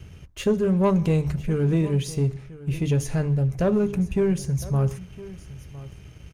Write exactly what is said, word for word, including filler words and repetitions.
Children won't gain computer literacy if you just hand them tablet computers and smartphones.